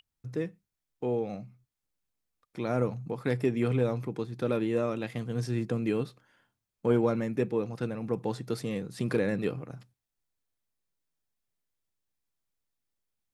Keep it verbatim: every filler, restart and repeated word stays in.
O, claro, ¿vos crees que Dios le da un propósito a la vida o la gente necesita un Dios? O igualmente podemos tener un propósito sin, sin creer en Dios, ¿verdad?